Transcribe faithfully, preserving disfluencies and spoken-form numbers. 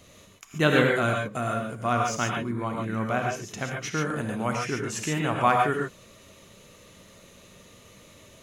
The other uh, uh, vital sign that we want you to know about is the temperature and the moisture of the skin. Now, Viker